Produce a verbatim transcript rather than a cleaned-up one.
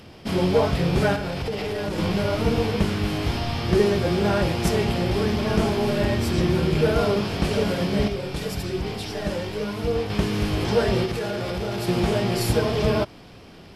We're walking around like they don't know, living life, taking with nowhere to go. You're an ego just to reach that goal. When you're gonna lose it when you're so young.